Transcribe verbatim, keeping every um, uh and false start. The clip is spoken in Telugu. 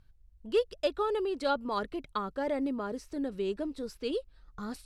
గిగ్ ఎకానమీ జాబ్ మార్కెట్ ఆకారాన్ని మారుస్తున్న వేగం చూస్తే ఆశ్చర్యమేస్తుంది.